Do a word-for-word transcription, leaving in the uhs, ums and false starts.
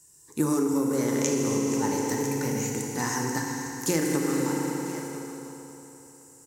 johon Robert ei ollut välittänyt perehdyttää häntä kertomalla